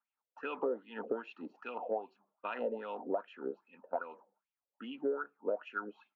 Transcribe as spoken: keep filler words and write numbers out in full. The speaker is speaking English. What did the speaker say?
Tilburg University still holds biennial lectures entitled Beeger Lectures